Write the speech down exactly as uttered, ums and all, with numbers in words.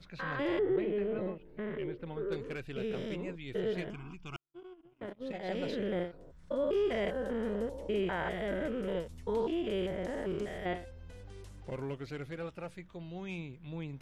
que se mantienen veinte grados en este momento en Jerez y las Campiñas, diecisiete en el litoral, seis en la sierra. Por lo que se refiere al tráfico, muy, muy